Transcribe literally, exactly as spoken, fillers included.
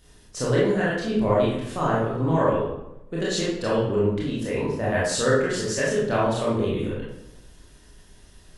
Selene had a tea party at five on the morrow, with a chipped old wooden tea thing that had served her successive dolls from babyhood.